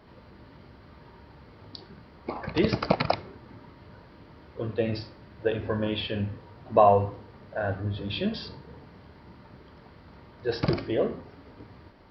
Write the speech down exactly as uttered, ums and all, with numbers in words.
This contains the information about uh, the musicians. Just to fill.